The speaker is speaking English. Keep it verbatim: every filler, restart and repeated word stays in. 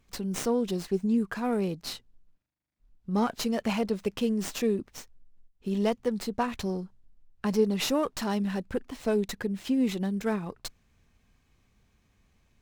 soldiers with new courage. Marching at the head of the king's troops, he led them to battle, and in a short time had put the foe to confusion and rout.